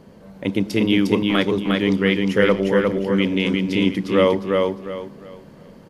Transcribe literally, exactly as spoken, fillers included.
and continue what Michael's been doing great in charitable work in the community and continue to grow.